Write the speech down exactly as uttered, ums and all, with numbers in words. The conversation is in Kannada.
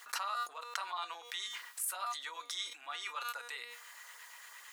ತಥಾ ವರ್ತಮಾನೋಪಿ ಸ ಯೋಗಿ ಮಯಿ ವರ್ತತೆ.